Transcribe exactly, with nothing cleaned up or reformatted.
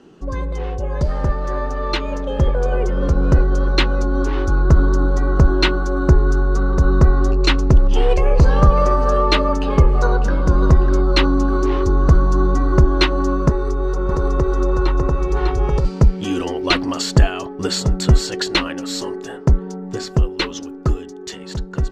Listen to six nine or something. This